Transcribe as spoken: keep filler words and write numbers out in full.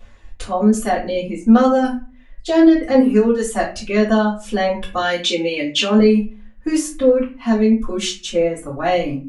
Tom sat near his mother. Janet and Hilda sat together, flanked by Jimmy and Johnny, who stood having pushed chairs away.